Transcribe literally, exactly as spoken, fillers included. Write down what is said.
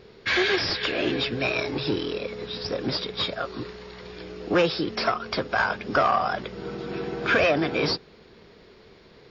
What a strange man he is, said Mister Shelton. Where he talked about God, praying at his